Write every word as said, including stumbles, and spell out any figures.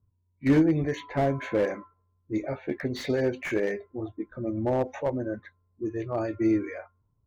During this time frame, the African slave trade was becoming more prominent within Liberia.